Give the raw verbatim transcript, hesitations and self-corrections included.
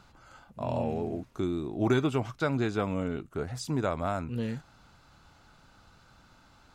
어, 그 올해도 좀 확장 재정을 그 했습니다만 네.